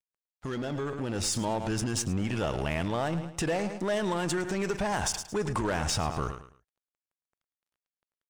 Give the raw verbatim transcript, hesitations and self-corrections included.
Remember when a small business needed a landline? Today, landlines are a thing of the past with Grasshopper.